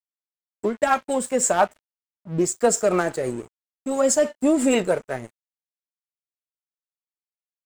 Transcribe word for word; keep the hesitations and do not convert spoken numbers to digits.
उल्टा आपको उसके साथ डिस्कस करना चाहिए कि वो ऐसा क्यों फील करता है।